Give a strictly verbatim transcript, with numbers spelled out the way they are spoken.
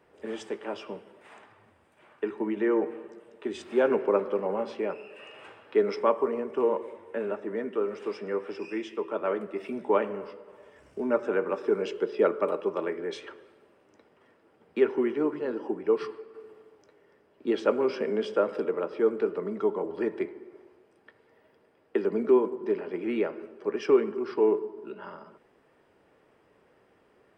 En este caso, el jubileo cristiano por antonomasia que nos va poniendo el nacimiento de nuestro Señor Jesucristo cada veinticinco años, una celebración especial para toda la Iglesia. Y el jubileo viene de jubiloso. Y estamos en esta celebración del Domingo Gaudete, el Domingo de la Alegría. Por eso incluso la